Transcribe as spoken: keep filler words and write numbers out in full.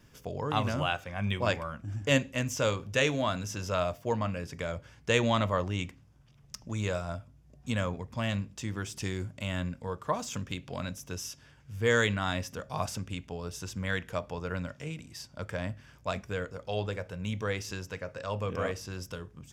four. You I was know? laughing. I knew like, we weren't. And and so day one, this is uh, four Mondays ago, day one of our league, we, uh, you know, we're playing two versus two, and we're across from people, and it's this very nice, they're awesome people. It's this married couple that are in their eighties, okay? Like they're they're old, they got the knee braces, they got the elbow yeah. braces, they're